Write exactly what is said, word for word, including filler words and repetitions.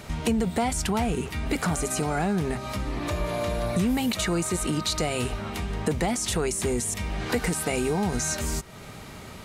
in the best way because it's your own. You make choices each day, the best choices because they're yours.